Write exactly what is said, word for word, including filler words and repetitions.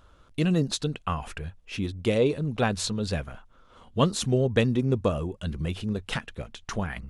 In an instant after, she is gay and gladsome as ever, once more bending the bow and making the catgut twang.